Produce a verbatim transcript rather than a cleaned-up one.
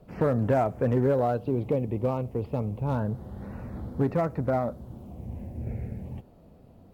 firmed up and he realized he was going to be gone for some time, we talked about